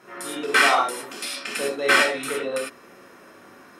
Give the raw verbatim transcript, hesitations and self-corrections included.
need the goggles because they heavy hitters.